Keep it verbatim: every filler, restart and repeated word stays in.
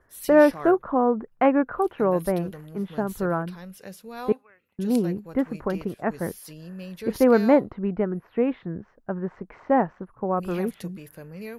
C There are so-called agricultural banks in Champaran. As well. They Just me like disappointing efforts if they were meant to be demonstrations of the success of cooperation.